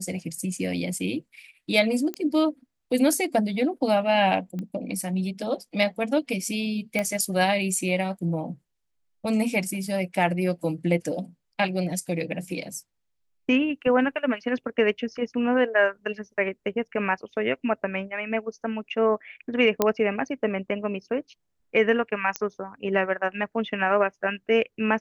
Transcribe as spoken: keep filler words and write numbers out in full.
hacer ejercicio y así. Y al mismo tiempo, pues no sé, cuando yo lo jugaba como con mis amiguitos, me acuerdo que sí te hacía sudar y sí era como un ejercicio de cardio completo, algunas coreografías. Sí, qué bueno que lo mencionas porque de hecho sí es una de, las de las estrategias que más uso yo, como también a mí me gustan mucho los videojuegos y demás y también tengo mi Switch, es de lo que más uso y la verdad me ha funcionado bastante, más